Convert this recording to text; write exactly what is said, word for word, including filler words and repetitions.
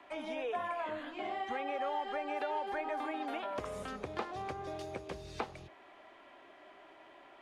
Yeah, bring it on, bring it on, bring the remix.